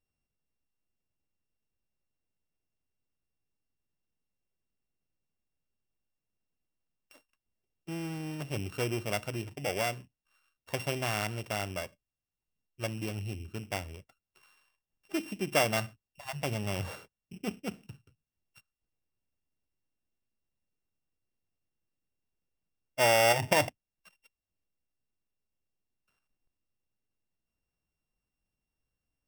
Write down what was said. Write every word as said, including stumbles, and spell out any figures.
อืมเห็นเคยดูสารคดีเขาก็บอกว่าเขาใช้น้ำในการแบบลำเลียงหินขึ้นไปอะก็คิดในใจนะน้ำไปยังไงอ๋อ